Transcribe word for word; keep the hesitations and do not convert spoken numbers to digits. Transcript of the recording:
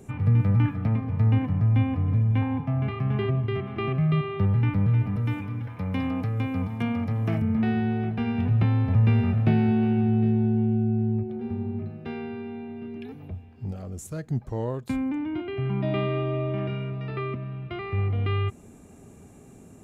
Now the second part.